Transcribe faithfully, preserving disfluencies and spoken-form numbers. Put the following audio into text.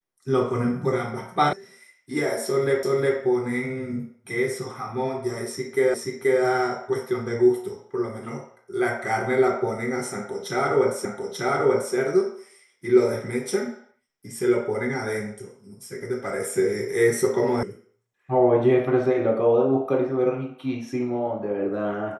Lo ponen por ambas partes y a eso le, eso le ponen queso, jamón, ya ahí sí queda, sí queda cuestión de gusto. Por lo menos la carne la ponen a sancochar o al sancochar o al cerdo y lo desmechan y se lo ponen adentro. No sé qué te parece eso como... Oye, pero sí, lo acabo de buscar y se ve riquísimo, de verdad.